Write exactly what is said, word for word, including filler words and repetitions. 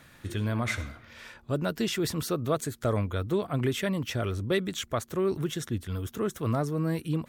машина. В тысяча восемьсот двадцать втором году англичанин Чарльз Бэббидж построил вычислительное устройство, названное им